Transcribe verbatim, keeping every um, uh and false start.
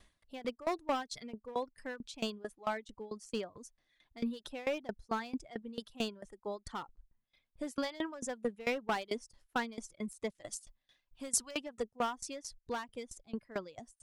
He had a gold watch and a gold curved chain with large gold seals, and he carried a pliant ebony cane with a gold top. His linen was of the very whitest, finest, and stiffest, his wig of the glossiest, blackest, and curliest.